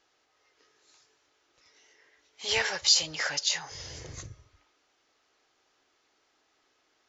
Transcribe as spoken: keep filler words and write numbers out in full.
Я вообще не хочу.